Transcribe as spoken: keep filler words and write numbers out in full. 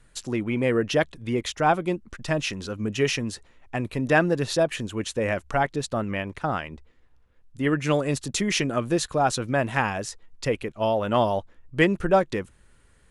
Lastly, we may reject the extravagant pretensions of magicians and condemn the deceptions which they have practiced on mankind. The original institution of this class of men has, take it all in all, been productive